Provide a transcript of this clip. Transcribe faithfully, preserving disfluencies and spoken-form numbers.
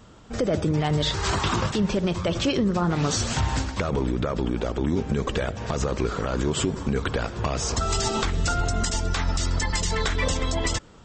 də dinlənir. İnternetdəki ünvanımız w w w nöqtə azadlıq radiosu nöqtə az.